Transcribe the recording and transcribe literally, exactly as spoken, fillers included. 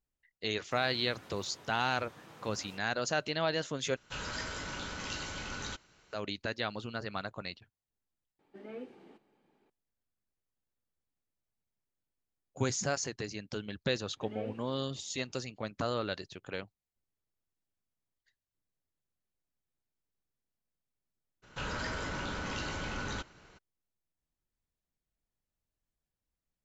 Air fryer, tostar, cocinar, o sea, tiene varias funciones. Ahorita llevamos una semana con ella. Cuesta setecientos mil pesos, como unos ciento cincuenta dólares, yo creo.